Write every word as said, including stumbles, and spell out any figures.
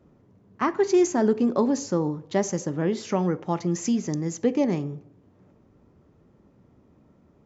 Equities are looking oversold just as a very strong reporting season is beginning.